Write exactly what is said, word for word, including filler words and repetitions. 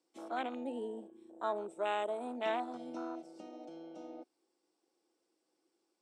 fun of me on Friday nights.